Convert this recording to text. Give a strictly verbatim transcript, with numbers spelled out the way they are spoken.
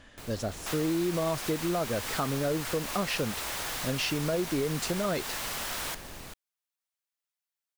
There's a three-masted lugger coming over from Ushant, and she may be in tonight.